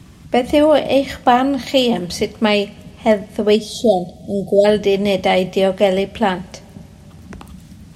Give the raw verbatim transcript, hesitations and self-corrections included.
Beth yw eich barn chi am sut mae heddweision yn gweld unedau diogelu plant?